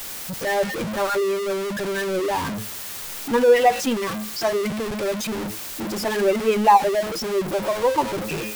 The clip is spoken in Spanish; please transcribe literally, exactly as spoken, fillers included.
O sea, estaba leyendo una novela, una novela china, o sea, de un escritor chino. Entonces la novela es bien larga, entonces me un poco a boca porque